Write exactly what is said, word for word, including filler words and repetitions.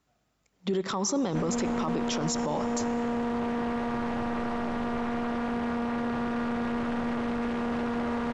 Do the council members take public transport?